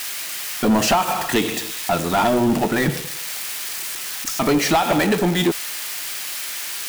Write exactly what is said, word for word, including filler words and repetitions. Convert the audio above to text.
wenn man Schaft kriegt. Also da haben wir ein Problem. Aber ich schlage am Ende vom Video